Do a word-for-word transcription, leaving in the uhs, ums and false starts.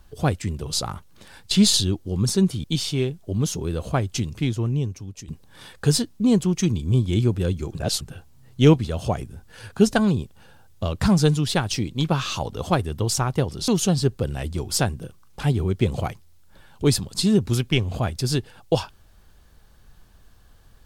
坏菌都杀。其实我们身体一些我们所谓的坏菌，譬如说念珠菌，可是念珠菌里面也有比较有的，也有比较坏的。可是当你呃抗生素下去，你把好的坏的都杀掉的，就算是本来友善的，它也会变坏。为什么？其实不是变坏，就是哇。